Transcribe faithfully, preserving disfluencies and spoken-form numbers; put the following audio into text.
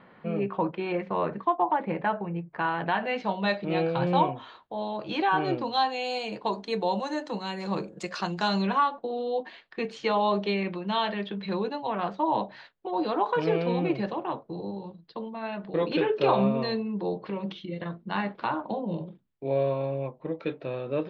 이 음, 거기에서 이제 커버가 되다 보니까 나는 정말 그냥 가서 음, 어 일하는 음, 동안에 거기에 머무는 동안에 거기 이제 관광을 하고 그 지역의 문화를 좀 배우는 거라서 뭐 여러 가지로 도움이 음, 되더라고. 정말 뭐 잃을 게 그렇겠다. 없는 뭐 그런 기회라고나 할까? 어. 와, 그렇겠다. 나도